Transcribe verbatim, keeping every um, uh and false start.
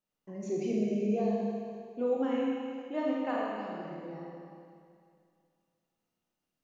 อ่านหนังสือพิมพ์นี้ยังรู้ไหมเรื่องนี้กลายเป็นข่าวใหญ่ไปแล้ว